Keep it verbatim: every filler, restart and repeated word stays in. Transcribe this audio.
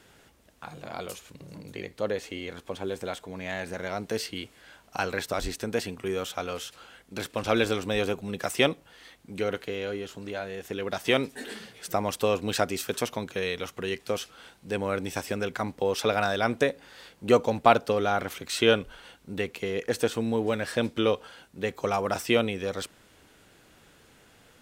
a, a los directores y responsables de las comunidades de regantes y al resto de asistentes, incluidos a los responsables de los medios de comunicación. Yo creo que hoy es un día de celebración. Estamos todos muy satisfechos con que los proyectos de modernización del campo salgan adelante. Yo comparto la reflexión de que este es un muy buen ejemplo de colaboración y de responsabilidad